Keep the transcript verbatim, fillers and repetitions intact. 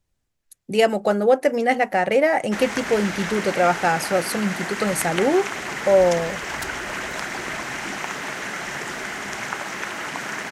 Digamos, cuando vos terminás la carrera, ¿en qué tipo de instituto trabajás? ¿Son, son institutos de salud o...?